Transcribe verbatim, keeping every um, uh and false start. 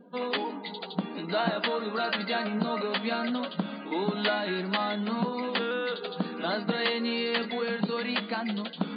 Zaya por vrat vitani много piano. Hola hermano, las trae ni Puerto Ricano.